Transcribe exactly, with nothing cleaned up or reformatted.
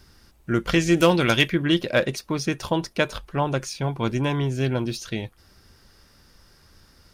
Le président de la République a exposé trente-quatre plans d'action pour dynamiser l'industrie.